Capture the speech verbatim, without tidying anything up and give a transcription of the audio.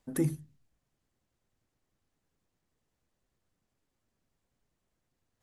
ti.